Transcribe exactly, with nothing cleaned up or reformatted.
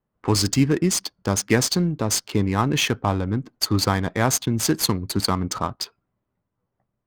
Positiver ist, dass gestern das kenianische Parlament zu seiner ersten Sitzung zusammentrat.